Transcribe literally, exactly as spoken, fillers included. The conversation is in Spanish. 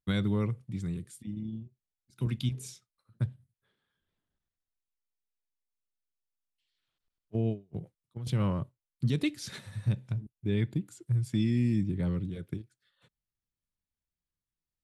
Network, Disney X D, Discovery Kids. O, ¿cómo se llamaba? Jetix. De Jetix. Sí, llegué a ver Jetix.